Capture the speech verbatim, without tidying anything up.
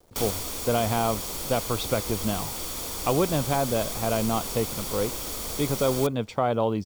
that I have that perspective now. I wouldn't have had that had I not taken a break, because I wouldn't have tried all these